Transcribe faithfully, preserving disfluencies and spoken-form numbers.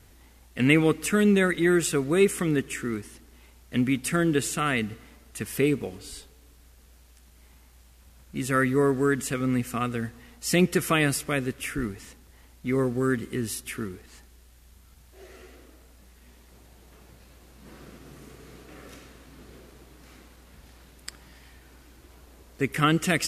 And they will turn their ears away from the truth and be turned aside to fables. These are your words, Heavenly Father. Sanctify us by the truth. Your word is truth. The context